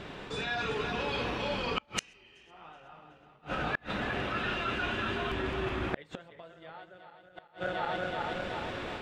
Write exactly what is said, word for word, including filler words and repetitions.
É isso aí, rapaziada.